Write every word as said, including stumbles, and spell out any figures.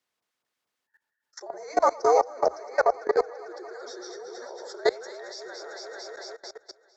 Fan heel oktober tot heel april doe't de kursus Sjoen fan freed is.